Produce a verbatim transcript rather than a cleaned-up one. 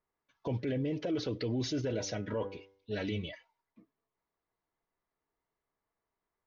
Complementa los autobuses de la San Roque, la línea.